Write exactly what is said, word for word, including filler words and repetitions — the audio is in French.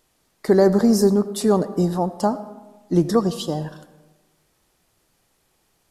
Que la brise nocturne éventa, les glorifièrent.